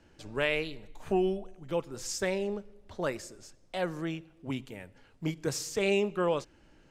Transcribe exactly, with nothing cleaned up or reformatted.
Ray and the crew, we go to the same places every weekend, meet the same girls.